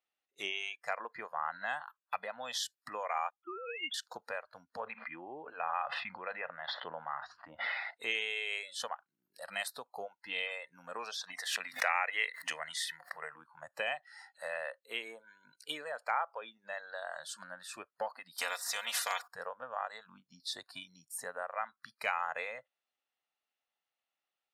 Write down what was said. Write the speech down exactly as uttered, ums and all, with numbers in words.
e Carlo Piovan abbiamo esplorato e scoperto un po' di più la figura di Ernesto Lomazzi e insomma Ernesto compie numerose salite solitarie, giovanissimo pure lui come te, eh, e in realtà poi nel, insomma, nelle sue poche dichiarazioni fatte robe varie lui dice che inizia ad arrampicare